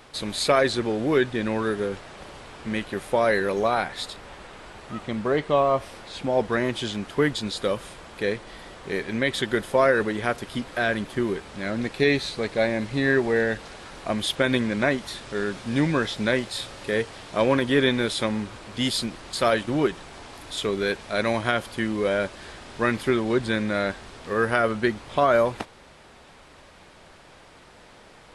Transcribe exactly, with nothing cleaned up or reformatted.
some sizable wood in order to make your fire last. You can break off small branches and twigs and stuff, okay? It, it makes a good fire, but you have to keep adding to it. Now in the case like I am here where I'm spending the night, or numerous nights, okay, I want to get into some decent sized wood so that I don't have to uh, run through the woods and uh, or have a big pile